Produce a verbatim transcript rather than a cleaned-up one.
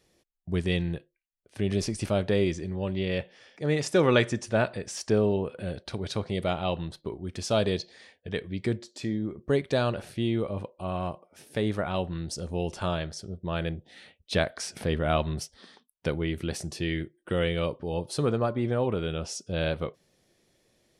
within three hundred sixty-five days in one year. I mean, it's still related to that. It's still, uh, t- we're talking about albums, but we've decided that it would be good to break down a few of our favorite albums of all time, some of mine and Jack's favorite albums that we've listened to growing up, or some of them might be even older than us. Uh, but